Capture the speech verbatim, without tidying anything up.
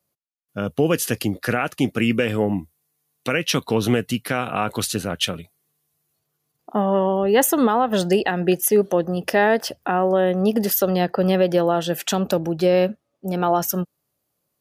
povedz takým krátkym príbehom, prečo kozmetika a ako ste začali? O, ja som mala vždy ambíciu podnikať, ale nikdy som nejako nevedela, že v čom to bude. Nemala som